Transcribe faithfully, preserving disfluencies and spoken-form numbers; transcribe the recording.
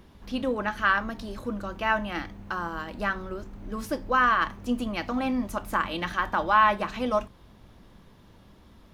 ที่ดูนะคะเมื่อกี้คุณกอแก้วเนี่ยยังรู้รู้สึกว่าจริงๆเนี่ยต้องเล่นสดใสนะคะแต่ว่าอยากให้ลด